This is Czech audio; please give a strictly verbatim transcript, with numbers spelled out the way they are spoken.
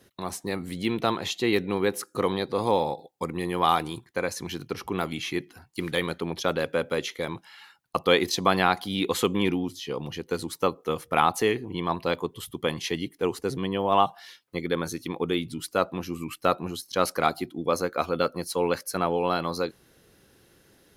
Vlastně vidím tam ještě jednu věc, kromě toho odměňování, které si můžete trošku navýšit, tím dejme tomu třeba DPPčkem, a to je i třeba nějaký osobní růst, že jo? Můžete zůstat v práci, vnímám to jako tu stupeň šedi, kterou jste zmiňovala, někde mezi tím odejít, zůstat, můžu zůstat, můžu si třeba zkrátit úvazek a hledat něco lehce na volné noze.